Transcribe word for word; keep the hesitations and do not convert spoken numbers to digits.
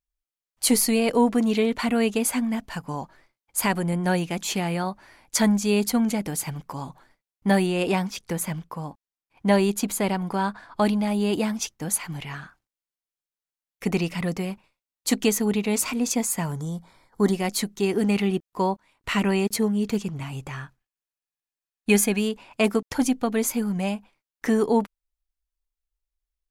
추수의 오분의 일을 바로에게 상납하고 사분은 너희가 취하여 전지의 종자도 삼고 너희의 양식도 삼고 너희 집사람과 어린아이의 양식도 삼으라. 그들이 가로되 주께서 우리를 살리셨사오니 우리가 주께 은혜를 입고 바로의 종이 되겠나이다. 요셉이 애굽 토지법을 세우매 그 오